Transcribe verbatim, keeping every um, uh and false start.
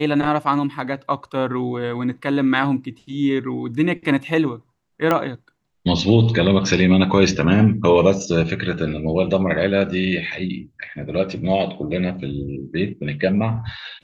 العيلة نعرف عنهم حاجات أكتر و... ونتكلم معاهم كتير، والدنيا كانت حلوة. إيه رأيك؟ مظبوط، كلامك سليم، انا كويس تمام. هو بس فكره ان الموبايل دمر العيله دي حقيقي. احنا دلوقتي بنقعد كلنا في البيت بنتجمع،